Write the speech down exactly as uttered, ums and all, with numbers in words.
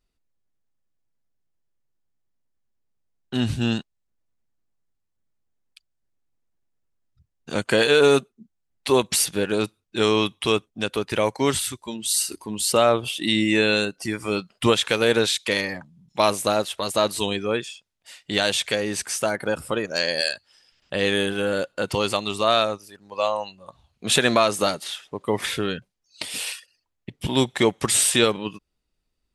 Uhum. Ok, estou a perceber. Eu eu tô, ainda estou a tirar o curso, como, se- como sabes, e eh, tive duas cadeiras que é base de dados, base de dados um e dois, e acho que é isso que se está a querer referir. É, é ir eh, atualizando os dados, ir mudando, mexer em base de dados, pelo que eu percebi. E pelo que eu percebo